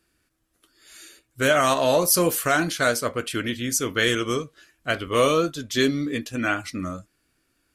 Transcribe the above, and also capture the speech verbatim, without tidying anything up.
There are also franchise opportunities available at World Gym International.